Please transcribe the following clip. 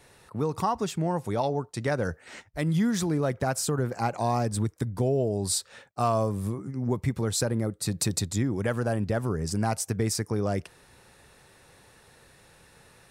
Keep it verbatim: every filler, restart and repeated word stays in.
We'll accomplish more if we all work together. And usually like that's sort of at odds with the goals of what people are setting out to, to, to do, whatever that endeavor is. And that's to basically like,